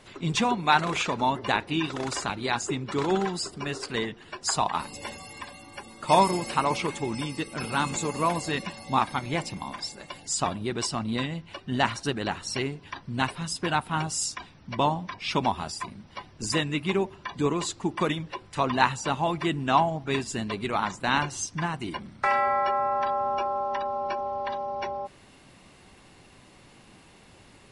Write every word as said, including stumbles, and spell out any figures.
اینجا من و شما دقیق و سریع هستیم، درست مثل ساعت. کار و تلاش و تولید رمز و راز موفقیت ماست. ثانیه به ثانیه، لحظه به لحظه، نفس به نفس با شما هستیم. زندگی رو درست کوک کنیم تا لحظه های ناب زندگی رو از دست ندیم.